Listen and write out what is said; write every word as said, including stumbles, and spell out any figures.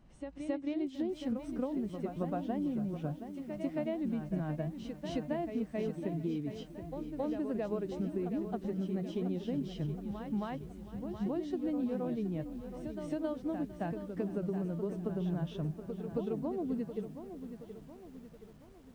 Вся прелесть женщин в скромности, в обожании мужа. Втихаря любить надо, считает Михаил Сергеевич. Он безоговорочно заявил о предназначении женщин. Мать, больше для нее роли нет. Все должно быть так, как задумано Господом нашим. По-другому будет